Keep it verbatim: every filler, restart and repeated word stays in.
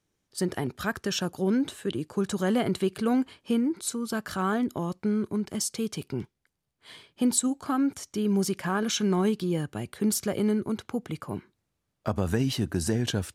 sind ein praktischer Grund für die kulturelle Entwicklung hin zu sakralen Orten und Ästhetiken. Hinzu kommt die musikalische Neugier bei KünstlerInnen und Publikum. Aber welche Gesellschaft